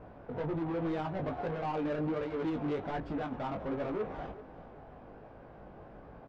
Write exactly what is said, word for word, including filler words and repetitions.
பகுதி முழுமையாக பக்தர்களால் நிரம்பியுடைய வெளியக்கூடிய காட்சி தான் காணப்படுகிறது.